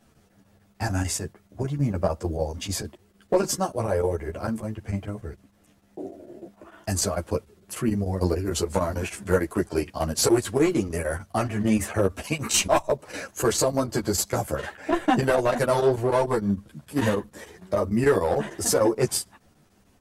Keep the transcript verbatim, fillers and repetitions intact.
And I said, what do you mean about the wall? And she said, well, it's not what I ordered. I'm going to paint over it. Ooh. And so I put three more layers of varnish very quickly on it. So it's waiting there underneath her paint job for someone to discover, you know, like an old Roman, you know, uh, mural. So it's